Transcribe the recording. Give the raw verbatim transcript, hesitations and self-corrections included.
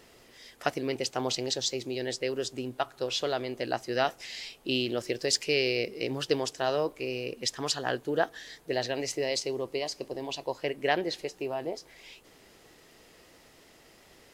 Fácilmente estamos en esos seis millones de euros de impacto solamente en la ciudad y lo cierto es que hemos demostrado que estamos a la altura de las grandes ciudades europeas, que podemos acoger grandes festivales.